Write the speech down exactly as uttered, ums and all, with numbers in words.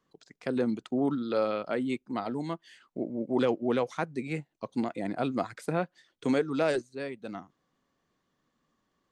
وبتتكلم بتقول اي معلومه، ولو ولو حد جه اقنع يعني قال عكسها تقوم قايل له لا ازاي ده انا